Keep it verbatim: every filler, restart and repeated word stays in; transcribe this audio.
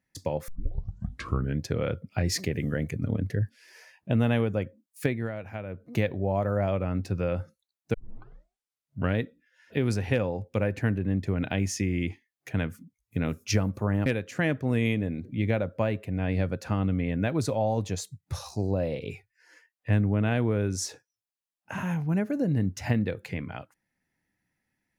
baseball turn into a ice skating rink in the winter. And then I would like figure out how to get water out onto the, the right. It was a hill, but I turned it into an icy kind of, you know, jump ramp. I had a trampoline and you got a bike and now you have autonomy. And that was all just play. And when I was, ah, whenever the Nintendo came out,